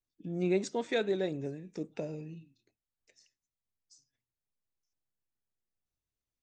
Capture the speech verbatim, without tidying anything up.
Ninguém desconfia dele ainda, né? Tu tá...